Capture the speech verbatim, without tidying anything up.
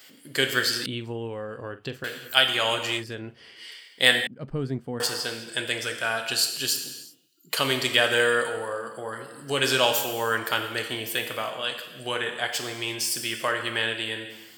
good versus evil or, or different ideologies and and opposing forces and, and things like that. Just just coming together, or or what is it all for, and kind of making you think about like what it actually means to be a part of humanity and